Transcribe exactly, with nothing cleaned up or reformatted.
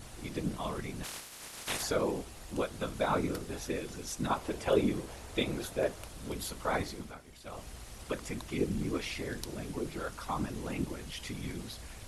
you didn't already know. So what the value of this is, is not to tell you things that would surprise you about yourself, but to give you a shared language or a common language to use